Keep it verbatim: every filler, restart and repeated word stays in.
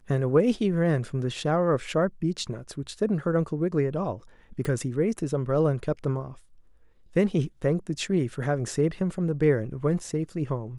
And away he ran from the shower of sharp beech nuts, which didn't hurt Uncle Wiggily at all, because he raised his umbrella and kept them off. Then he thanked the tree for having saved him from the bear and went safely home.